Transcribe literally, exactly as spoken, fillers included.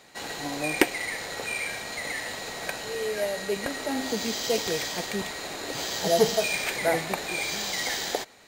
Degustan cookie steak aquí.